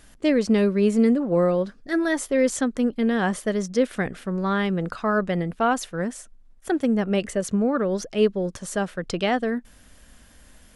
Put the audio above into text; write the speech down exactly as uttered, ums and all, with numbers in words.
There is no reason in the world, unless there is something in us that is different from lime and carbon and phosphorus, something that makes us mortals able to suffer together.